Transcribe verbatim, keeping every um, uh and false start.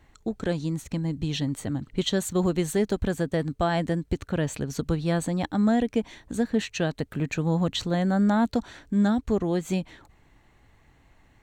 українськими біженцями. Під час свого візиту президент Байден підкреслив зобов'язання Америки захищати ключового члена НАТО на порозі